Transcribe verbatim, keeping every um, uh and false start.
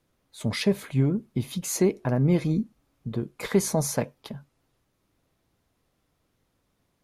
Son chef-lieu est fixé à la mairie de Cressensac.